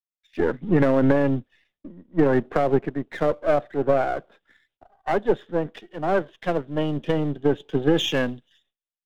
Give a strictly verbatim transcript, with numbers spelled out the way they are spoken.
year, you know, and then, you know, he probably could be cut after that. I just think, and I've kind of maintained this position,